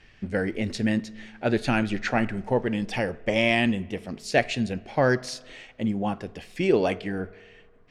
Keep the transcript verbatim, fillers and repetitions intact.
very intimate. Other times you're trying to incorporate an entire band in different sections and parts, and you want that to feel like you're